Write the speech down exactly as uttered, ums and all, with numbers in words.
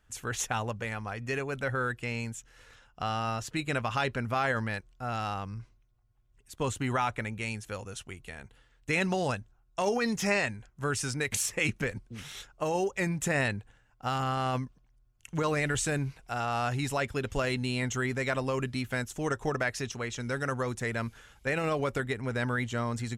versus Alabama. I did it with the Hurricanes. Uh, speaking of a hype environment, um, it's supposed to be rocking in Gainesville this weekend. Dan Mullen, oh and ten versus Nick Saban. oh and ten. Um, Will Anderson, uh, he's likely to play, knee injury. They got a loaded defense. Florida quarterback situation. They're going to rotate him. They don't know what they're getting with Emory Jones. He's a